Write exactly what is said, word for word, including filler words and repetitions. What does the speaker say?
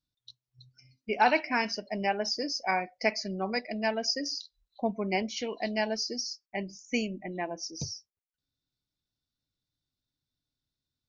The other kinds of analysis are taxonomic analysis, componential analysis, and theme analysis.